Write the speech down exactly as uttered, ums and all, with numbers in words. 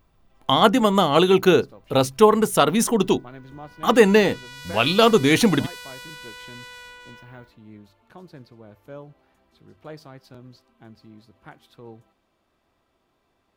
ആദ്യം വന്ന ആളുകൾക്ക് റെസ്റ്റോറന്റ് സർവീസ് കൊടുത്തു. അതെന്നെ വല്ലാതെ ദേഷ്യം പിടിപ്പിച്ചു.